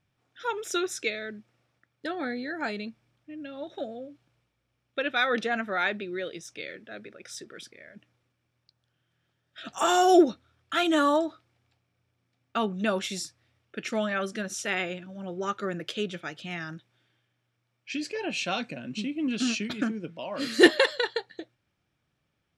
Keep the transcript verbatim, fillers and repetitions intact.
I'm so scared. Don't worry, you're hiding. I know. But if I were Jennifer, I'd be really scared. I'd be like super scared. Oh! I know! Oh no, she's patrolling. I was gonna say, I want to lock her in the cage if I can. She's got a shotgun. She can just shoot you through the bars.